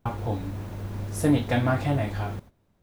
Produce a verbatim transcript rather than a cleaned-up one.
ครับผมสนิทกันมากแค่ไหนครับ